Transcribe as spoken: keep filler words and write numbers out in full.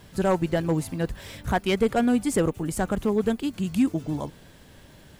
ძრაობიდან მოვისმინოთ. ხატია დეკანოიძის, ევროპული საქართველოდან კი გიგი უგულოვ.